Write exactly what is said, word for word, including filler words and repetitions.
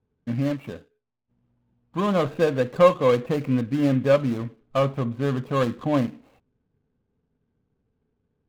New Hampshire. Bruno said that Coco had taken the B M W out to Observatory Point